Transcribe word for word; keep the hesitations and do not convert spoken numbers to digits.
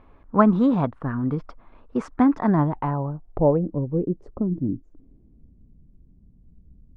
When he had found it, he spent another hour poring over its contents.